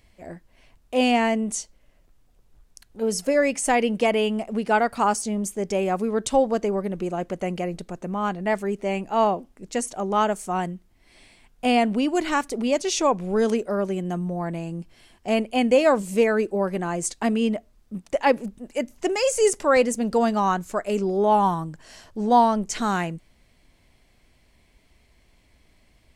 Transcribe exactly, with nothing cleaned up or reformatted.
And it was very exciting getting, we got our costumes the day of. We were told what they were going to be like, but then getting to put them on and everything. Oh, just a lot of fun. And we would have to, we had to show up really early in the morning. And, and they are very organized. I mean, I, it, the Macy's parade has been going on for a long, long time.